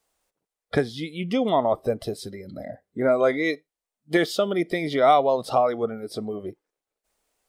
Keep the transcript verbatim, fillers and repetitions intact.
Because you, you do want authenticity in there. You know, like, it. There's so many things you, oh, well, it's Hollywood and it's a movie.